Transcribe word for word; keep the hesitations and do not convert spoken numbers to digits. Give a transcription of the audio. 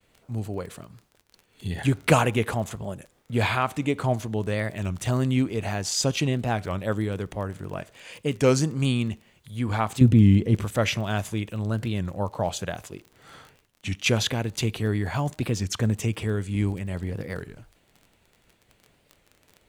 move away from. Yeah. You got to get comfortable in it. You have to get comfortable there. And I'm telling you, it has such an impact on every other part of your life. It doesn't mean you have to be a professional athlete, an Olympian, or a CrossFit athlete. You just got to take care of your health because it's going to take care of you in every other area.